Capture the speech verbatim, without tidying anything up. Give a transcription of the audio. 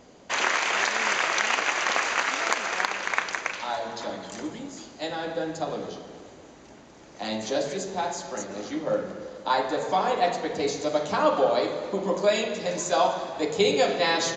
I've done movies, and I've done television. And just this past spring, as you heard, I defied expectations of a cowboy who proclaimed himself the king of Nashville.